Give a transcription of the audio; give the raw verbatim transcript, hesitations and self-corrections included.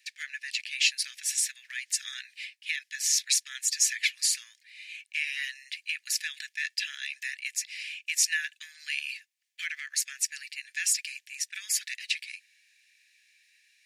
Department of Education's Office of Civil Rights on campus response to sexual assault. And it was felt at that time that it's it's not only part of our responsibility to investigate these, but also to educate.